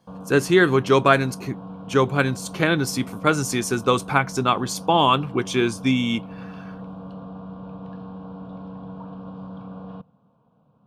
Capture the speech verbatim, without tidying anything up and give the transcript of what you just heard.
It says here with Joe Biden's Joe Biden's candidacy for presidency, it says those PACs did not respond, which is the